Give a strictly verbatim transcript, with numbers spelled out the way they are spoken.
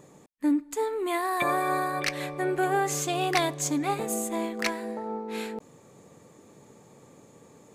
눈 뜨면 눈부신 아침 햇살과